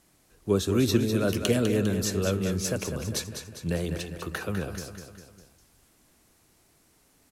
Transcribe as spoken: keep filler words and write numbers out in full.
was originally a Gallian and Selonian settlement named Kokonos.